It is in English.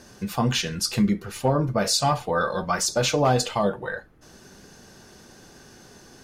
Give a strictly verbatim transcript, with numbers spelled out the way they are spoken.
functions can be performed by software or by specialized hardware.